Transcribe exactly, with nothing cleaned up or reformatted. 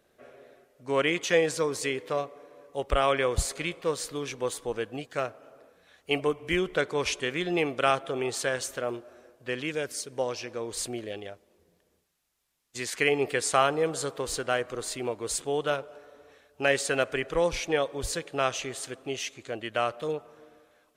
Goreče in zavzeto opravljal skrito službo spovednika in bo bil tako številnim bratom in sestram delivec Božjega usmiljenja. Z iskrenim kesanjem zato sedaj prosimo Gospoda, naj se na priprošnjo vseh naših svetniških kandidatov